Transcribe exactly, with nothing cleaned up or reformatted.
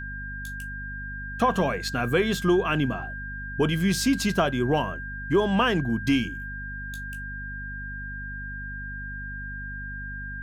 Tortoise na very slow animal, but if you see cheetah dey run, your mind go dey.